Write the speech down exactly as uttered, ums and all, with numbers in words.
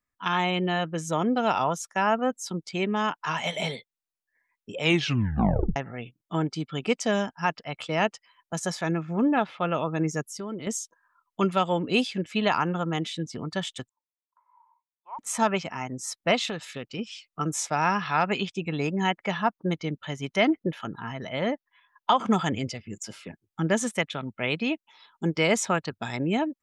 eine besondere Ausgabe zum Thema A L L, die Asian Library. Und die Brigitte hat erklärt, was das für eine wundervolle Organisation ist und warum ich und viele andere Menschen sie unterstützen. Jetzt habe ich ein Special für dich. Und zwar habe ich die Gelegenheit gehabt, mit dem Präsidenten von A L L auch noch ein Interview zu führen. Und das ist der John Brady. Und der ist heute bei mir.